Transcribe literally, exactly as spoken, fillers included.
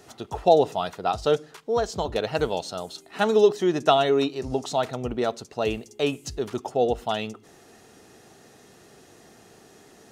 to qualify for that, so let's not get ahead of ourselves. Having a look through the diary, it looks like I'm going to be able to play in eight of the qualifying